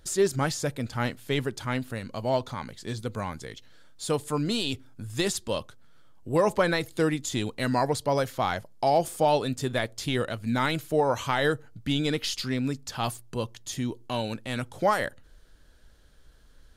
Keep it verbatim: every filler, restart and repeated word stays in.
This is my second time favorite time frame of all comics, is the Bronze Age. So for me, this book, Werewolf by Night thirty-two and Marvel Spotlight five all fall into that tier of nine four or higher being an extremely tough book to own and acquire.